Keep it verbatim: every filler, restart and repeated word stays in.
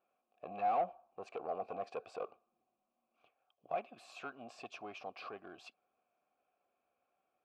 And now, let's get rolling with the next episode. Why do certain situational triggers